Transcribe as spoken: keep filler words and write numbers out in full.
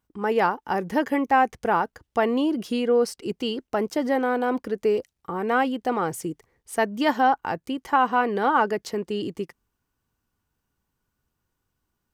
मया अर्धघण्टात् प्राक् पन्नीर् घीरोस्ट् इति पञ्चजनानां कृते आनायितम् आसीत्, सद्यः अतिथाः न आगच्छन्ति इति